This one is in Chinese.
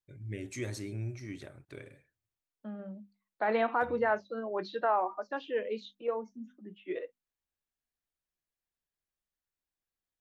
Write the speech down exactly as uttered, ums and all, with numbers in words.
美剧还是英剧这样。对，嗯，《白莲花度假村》我知道，好像是 H B O 新出的剧。